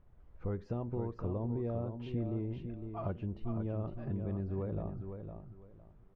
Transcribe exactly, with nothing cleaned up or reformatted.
For example, For example Colombia, Colombia, Chile, Chile Argentina, Argentina, and Venezuela. Venezuela.